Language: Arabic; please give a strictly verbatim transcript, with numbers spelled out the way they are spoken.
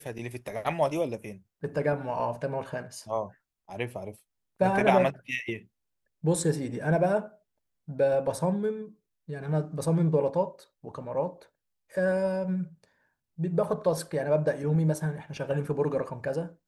دي اللي في التجمع دي ولا فين؟ في التجمع، اه في التجمع الخامس. اه، عارف عارف. فانا فكده عملت بقى، فيها ايه؟ بص يا سيدي، انا بقى ب- بصمم، يعني انا بصمم بلاطات وكاميرات. آم، باخد تاسك، يعني ببدأ يومي مثلا احنا شغالين في برج رقم كذا،